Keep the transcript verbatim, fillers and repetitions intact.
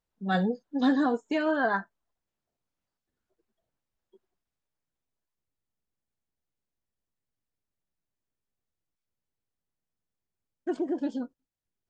蛮蛮好笑的啦。